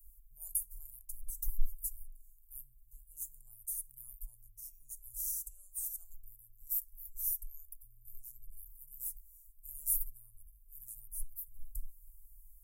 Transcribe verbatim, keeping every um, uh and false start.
multiply that times twenty, and the Israelites, now called the Jews, are still celebrating this historic, amazing event. It is, it is phenomenal. It is absolutely phenomenal.